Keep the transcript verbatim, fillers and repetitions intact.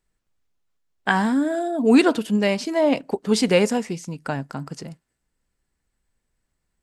아, 오히려 더 좋네. 시내, 고- 도시 내에 살 수 있으니까 약간, 그지?